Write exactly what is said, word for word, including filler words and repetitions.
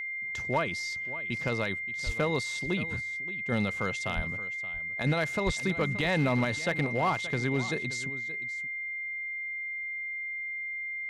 twice, twice because I because fell asleep, fell asleep during the first time, the first time. and then I fell asleep I again fell on my again second on watch because it was it's. It was, it's